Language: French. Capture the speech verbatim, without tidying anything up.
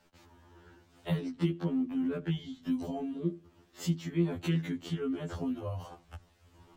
Elle dépend de l'abbaye de Grandmont, située à quelques kilomètres au nord.